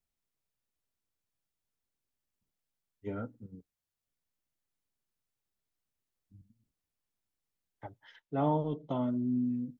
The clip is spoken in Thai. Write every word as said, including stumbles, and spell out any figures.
เยอะอืมครับแล้วตอน